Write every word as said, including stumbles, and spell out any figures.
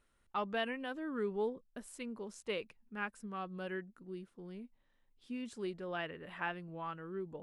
I'll bet another ruble, a single stake, Maximov muttered gleefully, hugely delighted at having won a ruble.